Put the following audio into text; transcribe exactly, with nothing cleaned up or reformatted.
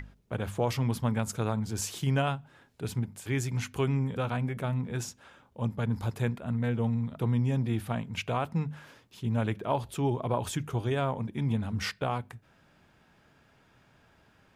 Bei der Forschung muss man ganz klar sagen, es ist China, das mit riesigen Sprüngen da reingegangen ist. Und bei den Patentanmeldungen dominieren die Vereinigten Staaten. China legt auch zu, aber auch Südkorea und Indien haben stark